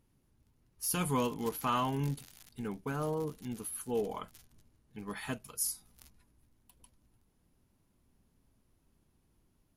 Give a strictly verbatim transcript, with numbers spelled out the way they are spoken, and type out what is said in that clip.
Several were found in a well in the floor and were headless.